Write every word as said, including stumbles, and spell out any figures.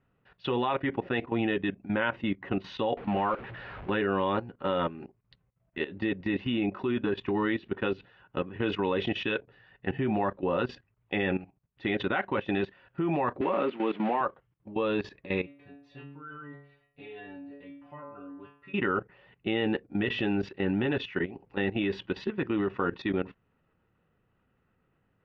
So a lot of people think, well, you know, did Matthew consult Mark later on? Um, it, did did he include those stories because of his relationship and who Mark was? And to answer that question is, who Mark was, was Mark was a contemporary and a partner with Peter in missions and ministry, and he is specifically referred to in